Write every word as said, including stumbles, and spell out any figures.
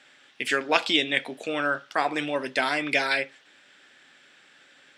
If you're lucky in nickel corner, probably more of a dime guy.